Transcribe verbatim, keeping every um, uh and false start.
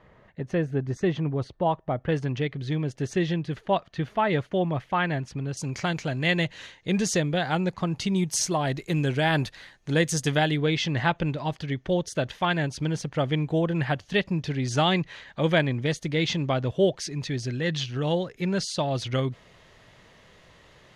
It says the decision was sparked by President Jacob Zuma's decision to fi- to fire former Finance Minister Nhlanhla Nene in December and the continued slide in the rand. The latest evaluation happened after reports that Finance Minister Pravin Gordhan had threatened to resign over an investigation by the Hawks into his alleged role in the SARS rogue.